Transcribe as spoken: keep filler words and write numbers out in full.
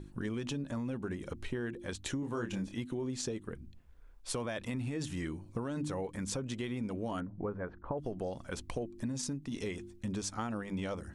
religion and liberty appeared as two virgins equally sacred, so that in his view, Lorenzo, in subjugating the one, was as culpable as Pope Innocent the Eighth in dishonoring the other.